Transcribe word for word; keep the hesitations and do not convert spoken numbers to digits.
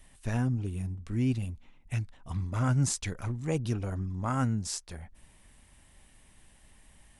family and breeding, and a monster, a regular monster.